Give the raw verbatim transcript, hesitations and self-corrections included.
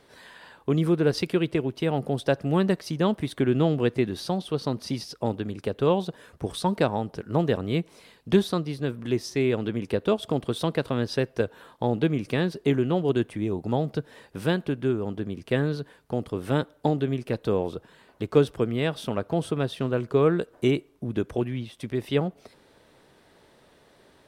Au niveau de la sécurité routière, on constate moins d'accidents puisque le nombre était de cent soixante-six en deux mille quatorze pour cent quarante l'an dernier, deux cent dix-neuf blessés en deux mille quatorze contre cent quatre-vingt-sept en deux mille quinze et le nombre de tués augmente, vingt-deux en deux mille quinze contre vingt en deux mille quatorze. Les causes premières sont la consommation d'alcool et ou de produits stupéfiants,